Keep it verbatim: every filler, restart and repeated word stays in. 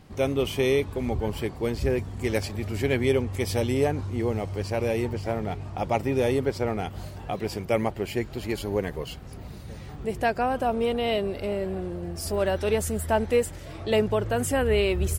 dándose como consecuencia de que las instituciones vieron que salían y bueno, a pesar de ahí empezaron a, a partir de ahí empezaron a, a presentar más proyectos y eso es buena cosa. Destacaba también en, en su oratoria hace instantes la importancia de